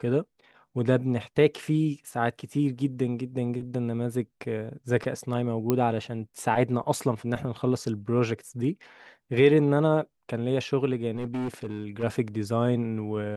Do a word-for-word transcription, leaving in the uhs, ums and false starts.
كده. وده بنحتاج فيه ساعات كتير جدا جدا جدا نماذج آه، ذكاء اصطناعي موجودة علشان تساعدنا اصلا في ان احنا نخلص البروجكتس دي. غير ان انا كان ليا شغل جانبي في الجرافيك ديزاين